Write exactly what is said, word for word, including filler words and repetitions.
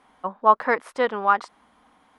while Kurt stood and watched